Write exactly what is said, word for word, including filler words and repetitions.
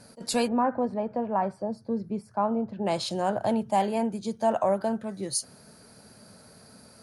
The trademark was later licensed to Viscount International, an Italian digital organ producer.